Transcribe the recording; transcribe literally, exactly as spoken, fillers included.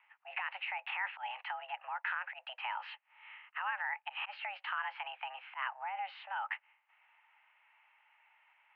We've got to tread carefully until we get more concrete details. However, if history's taught us anything, it's that where there's smoke,